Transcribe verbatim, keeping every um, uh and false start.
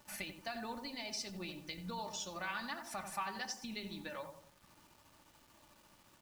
fetta l'ordine è il seguente: dorso, rana, farfalla, stile libero.